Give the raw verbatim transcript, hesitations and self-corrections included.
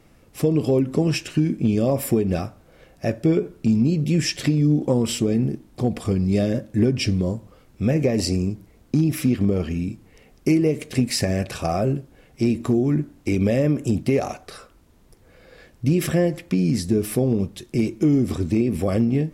Von rôle construit en Fuena, un peu une industrie en soins comprenant logement, magasin, infirmerie, électrique centrale, école et même un théâtre. Différentes pièces de fonte et œuvres des voignes